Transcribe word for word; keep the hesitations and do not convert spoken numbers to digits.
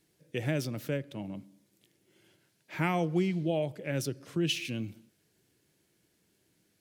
It has an effect on them. How we walk as a Christian